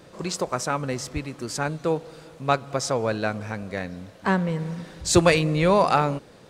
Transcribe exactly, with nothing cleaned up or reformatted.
Kristo kasama ng Espiritu Santo, magpasawalang hanggan. Amen. Sumainyo ang